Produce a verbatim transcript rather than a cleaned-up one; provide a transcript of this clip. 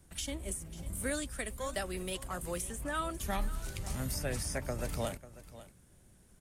It's really critical that we make our voices known. Trump, I'm so sick of the Clinton.